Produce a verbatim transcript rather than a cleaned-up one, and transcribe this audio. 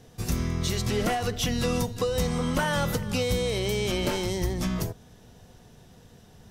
just to have a chalupa in my mouth again.